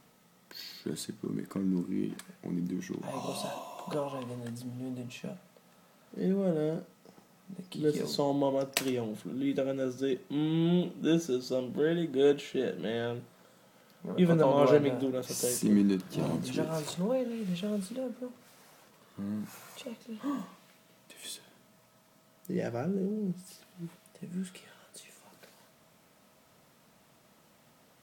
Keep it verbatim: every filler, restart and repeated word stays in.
Je sais pas, mais quand le nourrit, on est deux jours. Hey, gros, sa gorge, elle vient de diminuer d'une shot. Et voilà. Là, c'est son moment de triomphe. Lui, il est en train de se dire, mm, this is some pretty good shit, man. Ouais, il vient de manger McDo dans sa tête. six minutes quarante-huit. Il est déjà rendu loin, là. Il est déjà rendu là, bro. Mm. Check, là. Oh, t'as vu ça? Il avale, là. T'as vu ce qu'il y a?